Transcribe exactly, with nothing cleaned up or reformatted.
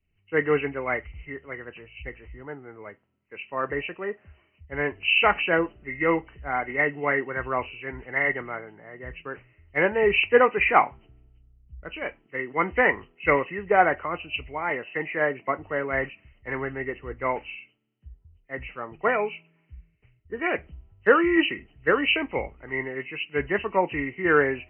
So it goes into like like if it's a, takes a human, then like this far basically, and then it sucks out the yolk, uh, the egg white, whatever else is in an egg. I'm not an egg expert. And then they spit out the shell. That's it. They one thing. So if you've got a constant supply of finch eggs, button quail eggs, and then when they get to adults, eggs from quails, you're good. Very easy. Very simple. I mean, it's just the difficulty here is